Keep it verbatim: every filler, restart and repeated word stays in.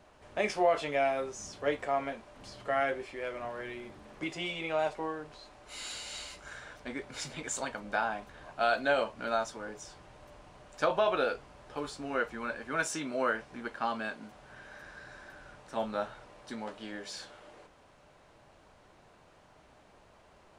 Thanks for watching, guys. Rate, comment, subscribe if you haven't already. B T, any last words? Make it, make it sound like I'm dying. Uh, no, no last words. Tell Bubba to post more if you want. If you want to see more, leave a comment and tell him to do more gears.